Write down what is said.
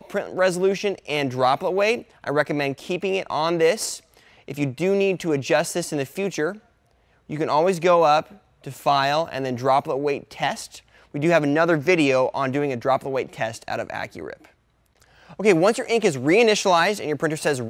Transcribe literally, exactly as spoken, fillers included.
print resolution and droplet weight. I recommend keeping it on this. If you do need to adjust this in the future, you can always go up to File and then Droplet Weight Test. We do have another video on doing a droplet weight test out of AccuRip. Okay, once your ink is reinitialized and your printer says